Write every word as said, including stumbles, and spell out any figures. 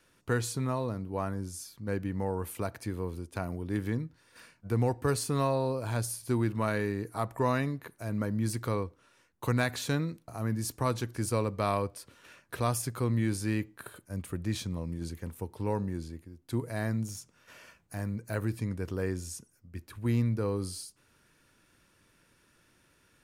personal and one is maybe more reflective of the time we live in. The more personal has to do with my upbringing and my musical connection. I mean, this project is all about classical music and traditional music and folklore music, the two ends and everything that lays between those.